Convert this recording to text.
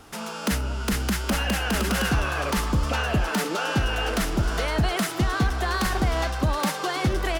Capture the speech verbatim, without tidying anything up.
Para amar, para amar. Debes tratar de poco entre